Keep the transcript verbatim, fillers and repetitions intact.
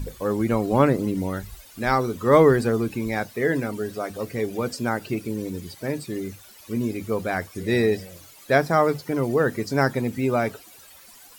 or we don't want it anymore. Now the growers are looking at their numbers like, okay, what's not kicking in the dispensary? We need to go back to this. That's how it's going to work. It's not going to be like,